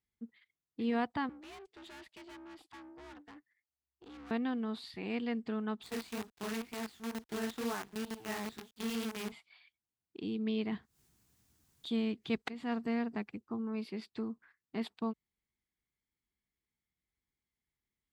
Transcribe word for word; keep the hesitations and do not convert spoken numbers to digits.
Iba también, tú sabes que ella no es tan gorda. Y bueno, no sé, le entró una obsesión por ese asunto de su barriga, de sus jeans. Y mira, qué, qué pesar de verdad que como dices tú, es poco.